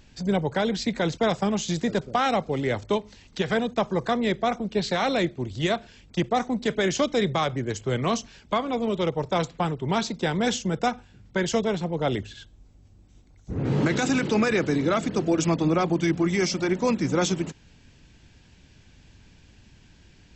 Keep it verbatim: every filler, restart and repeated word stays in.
Στην Αποκάλυψη, καλησπέρα Θάνο, συζητείται πάρα πολύ αυτό και φαίνεται ότι τα πλοκάμια υπάρχουν και σε άλλα υπουργεία και υπάρχουν και περισσότεροι μπάμπιδες του ενός. Πάμε να δούμε το ρεπορτάζ του Πάνου του Μάση και αμέσως μετά περισσότερες αποκαλύψεις. Με κάθε λεπτομέρεια περιγράφει το πόρισμα των ράμπο του Υπουργείου Εσωτερικών, τη δράση του